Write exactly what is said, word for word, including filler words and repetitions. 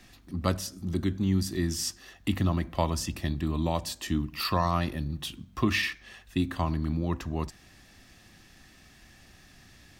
But the good news is economic policy can do a lot to try and push the economy more towards